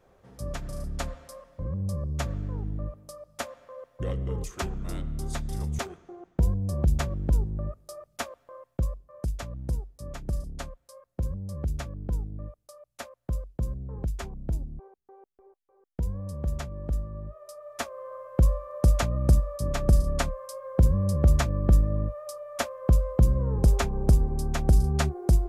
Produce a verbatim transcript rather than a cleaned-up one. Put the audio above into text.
Got that treatment, it's a kill trick.